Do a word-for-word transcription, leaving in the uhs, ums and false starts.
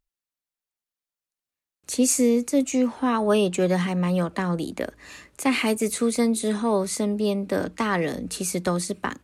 其实这句话我也觉得还蛮有道理的。在孩子出生之后，身边的大人其实都是榜